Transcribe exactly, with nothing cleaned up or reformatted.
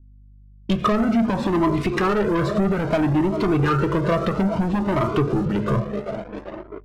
I collegi possono modificare o escludere tale diritto mediante contratto concluso per atto pubblico.